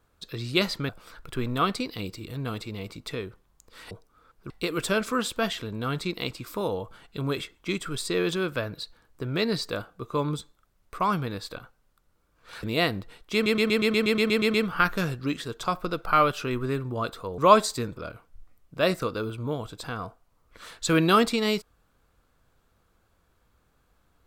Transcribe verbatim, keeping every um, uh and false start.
as Yes Men between nineteen eighty and nineteen eighty-two. It returned for a special in nineteen eighty-four, in which, due to a series of events, the Minister becomes Prime Minister. In the end, Jim, Jim, Jim, Jim, Jim, Jim, Jim, Jim, Jim Hacker had reached the top of the power tree within Whitehall. Writers didn't, though. They thought there was more to tell. So in nineteen eighty,